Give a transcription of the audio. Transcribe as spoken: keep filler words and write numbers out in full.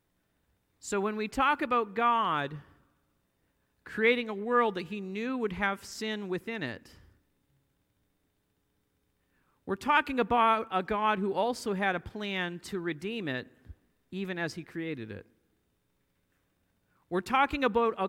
So when we talk about God creating a world that he knew would have sin within it, we're talking about a God who also had a plan to redeem it even as he created it. We're talking about a